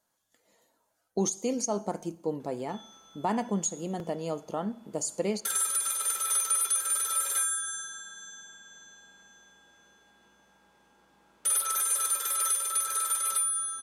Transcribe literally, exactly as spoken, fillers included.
Hostils al partit pompeià, van aconseguir mantenir el tron després